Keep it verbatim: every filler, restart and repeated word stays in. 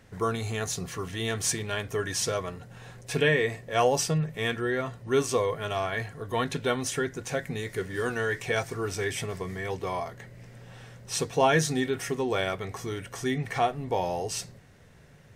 Bernie Hansen for V M C nine thirty-seven. Today, Allison, Andrea, Rizzo, and I are going to demonstrate the technique of urinary catheterization of a male dog. Supplies needed for the lab include clean cotton balls,